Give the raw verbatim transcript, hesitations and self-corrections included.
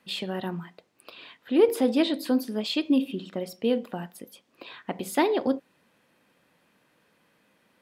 аромат. Флюид содержит солнцезащитный фильтр эс пи эф двадцать. Описание от